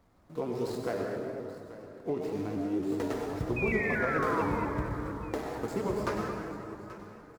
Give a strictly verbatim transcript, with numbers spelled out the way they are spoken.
В том же скайпе. Очень надеюсь, что будет показывать. Спасибо всем.